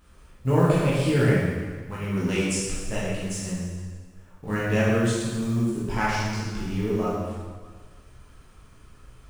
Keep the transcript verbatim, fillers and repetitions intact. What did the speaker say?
Nor can I hear him when he relates a pathetic incident, or endeavors to move the passions of pity or love.